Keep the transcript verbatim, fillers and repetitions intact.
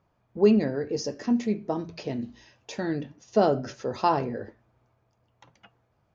Winger is a country bumpkin turned thug for hire.